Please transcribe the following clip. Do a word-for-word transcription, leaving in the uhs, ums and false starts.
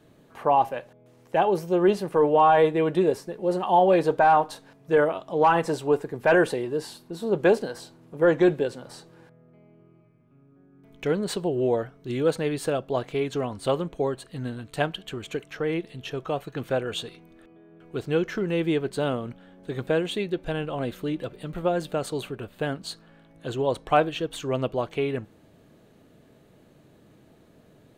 profit. That was the reason for why they would do this. It wasn't always about their alliances with the Confederacy. This, this was a business, a very good business. During the Civil War, the U S Navy set up blockades around southern ports in an attempt to restrict trade and choke off the Confederacy. With no true navy of its own, the Confederacy depended on a fleet of improvised vessels for defense, as well as private ships to run the blockade and